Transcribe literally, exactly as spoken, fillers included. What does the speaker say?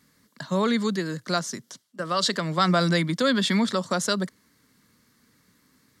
הוליוודית קלאסית. דבר שכמובן בא לידי ביטוי בשימוש לאורך הסרט